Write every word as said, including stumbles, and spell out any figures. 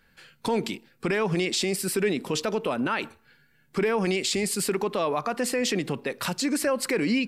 今季、プレーオフに進出するに越したことはない。プレーオフに進出することは若手選手にとって勝ち癖をつけるいい